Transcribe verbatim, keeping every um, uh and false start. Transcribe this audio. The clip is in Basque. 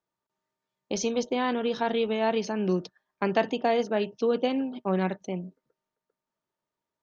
Ezinbestean hori jarri behar izan dut, Antartika ez baitzueten onartzen.